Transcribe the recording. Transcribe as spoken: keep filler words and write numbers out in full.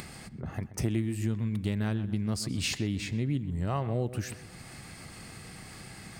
hani televizyonun genel bir nasıl işleyişini bilmiyor ama o tuş